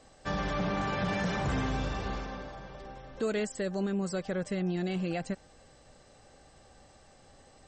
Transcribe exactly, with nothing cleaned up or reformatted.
دوره سوم مذاکرات میان هیئت